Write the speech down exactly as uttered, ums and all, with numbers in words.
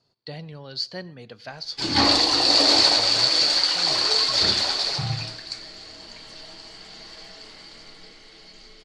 Daniel is then made a vassal of the